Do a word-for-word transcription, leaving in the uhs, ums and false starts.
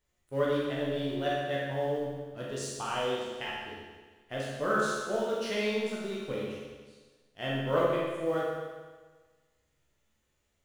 For the enemy left at home, a despised captive, has burst all the chains of the equations and broken forth